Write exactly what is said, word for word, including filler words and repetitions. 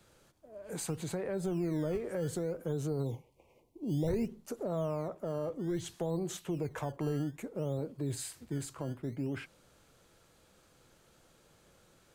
so to say, as a relay, as a as a late uh, uh, response to the coupling, uh, this this contribution.